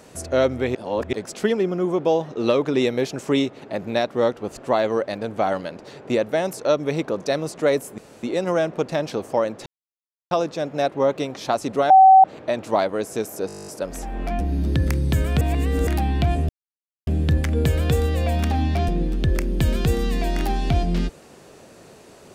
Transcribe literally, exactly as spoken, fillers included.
Urban vehicle extremely maneuverable, locally emission-free and networked with driver and environment. The advanced urban vehicle demonstrates the inherent potential for intelligent networking, chassis driver and driver assist systems.